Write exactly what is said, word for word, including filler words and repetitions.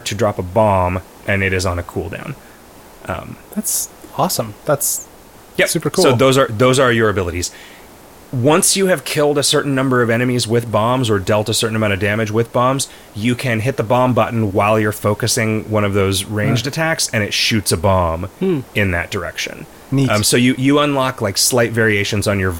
to drop a bomb, and it is on a cooldown. Um, That's awesome. That's yep. super cool. So those are those are your abilities. Once you have killed a certain number of enemies with bombs or dealt a certain amount of damage with bombs, you can hit the bomb button while you're focusing one of those ranged mm. attacks, and it shoots a bomb mm. in that direction. Neat. Um, so you, you unlock like slight variations on your